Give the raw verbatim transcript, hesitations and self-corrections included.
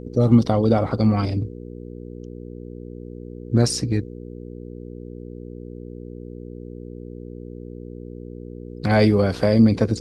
تفضل متعودة على حاجة معينة. بس كده. ايوه فاهم انت.